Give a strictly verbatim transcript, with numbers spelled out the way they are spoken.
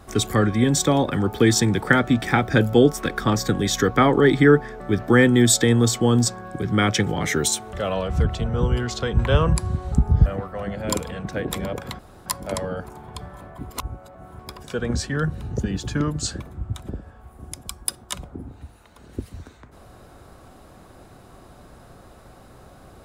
As part of the install, I'm replacing the crappy cap head bolts that constantly strip out right here with brand new stainless ones with matching washers. Got all our thirteen millimeters tightened down. Now we're going ahead and tightening up our fittings here for these tubes.